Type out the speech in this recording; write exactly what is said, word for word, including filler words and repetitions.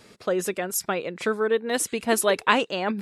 plays against my introvertedness because like I am